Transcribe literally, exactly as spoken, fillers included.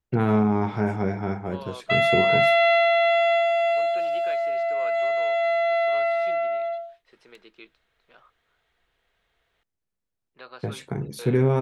ああ、はいはいはいはい。もう確かにそうかもし本当に理解してる人はどの、もうその瞬時に説明できる。いや、だかられない。そういう、確かに。それは